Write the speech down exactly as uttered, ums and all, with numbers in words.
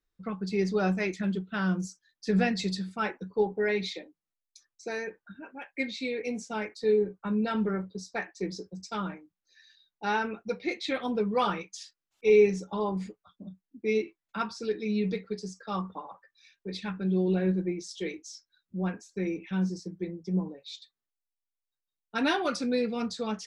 property is worth eight hundred pounds to venture to fight the corporation. So that gives you insight to a number of perspectives at the time. Um, the picture on the right is of the absolutely ubiquitous car park, which happened all over these streets once the houses had been demolished. I now want to move on to our